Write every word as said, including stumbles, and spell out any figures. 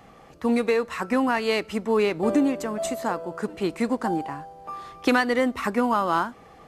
동료 배우 박용화의 비보의 모든 일정을 취소하고 급히 귀국합니다. 김하늘은 박용화와